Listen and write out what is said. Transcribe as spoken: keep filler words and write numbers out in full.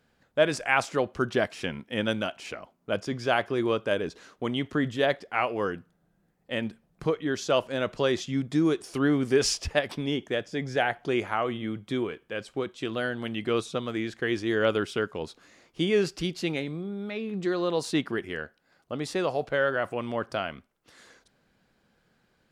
That is astral projection in a nutshell. That's exactly what that is. When you project outward and put yourself in a place, you do it through this technique. That's exactly how you do it. That's what you learn when you go some of these crazy or other circles. He is teaching a major little secret here. Let me say the whole paragraph one more time.